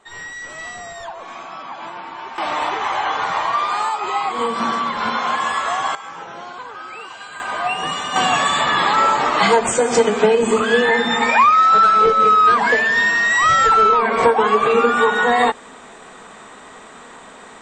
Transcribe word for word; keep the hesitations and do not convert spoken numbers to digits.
I had such an amazing year, and I would be nothing if it weren't for my beautiful friend.